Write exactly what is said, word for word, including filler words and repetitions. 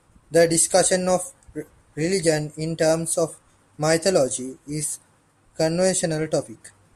The discussion of religion in terms of mythology is a conventional topic.